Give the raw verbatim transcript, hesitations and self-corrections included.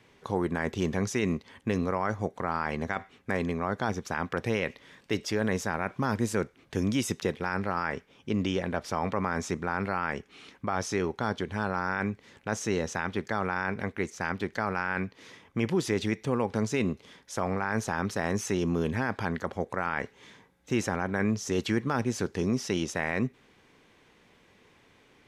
โควิด สิบเก้า ทั้งสิ้นหนึ่งร้อยหกรายนะครับในหนึ่งร้อยเก้าสิบสามประเทศติดเชื้อในสหรัฐมากที่สุดถึงยี่สิบเจ็ดล้านรายอินเดียอันดับสองประมาณสิบล้านรายบราซิล เก้าจุดห้าล้านรัสเซีย สามจุดเก้าล้านอังกฤษ สามจุดเก้าล้านมีผู้เสียชีวิตทั่วโลกทั้งสิ้น สองล้านสามแสนสี่หมื่นห้าพัน กับหกรายที่สหรัฐนั้นเสียชีวิตมากที่สุดถึง สี่แสน